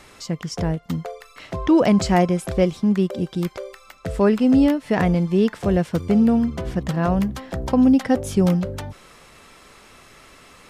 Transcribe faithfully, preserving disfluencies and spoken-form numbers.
gestalten. Du entscheidest, welchen Weg ihr geht. Folge mir für einen Weg voller Verbindung, Vertrauen, Kommunikation